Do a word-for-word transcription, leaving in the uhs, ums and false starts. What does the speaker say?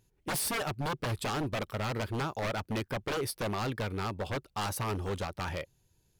اس سے اپنی پہچان برقرار رکھنا اور اپنے کپڑے استعمال کرنا بہت آسان ہو جاتا ہے۔